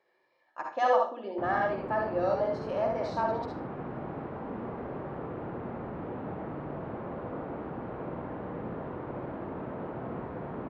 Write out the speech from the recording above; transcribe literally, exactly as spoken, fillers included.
Aquela culinária italiana de é deixar a gente...